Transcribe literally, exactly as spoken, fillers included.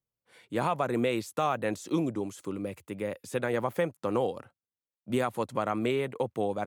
Jag har varit med i stadens ungdomsfullmäktige sedan jag var femton år. Vi har fått vara med och påverka